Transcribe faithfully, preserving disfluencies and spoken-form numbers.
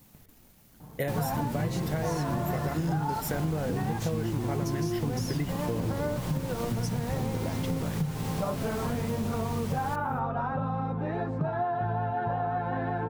Er ist in weiten Teilen im vergangenen Dezember im litauischen Parlament schon gebilligt worden.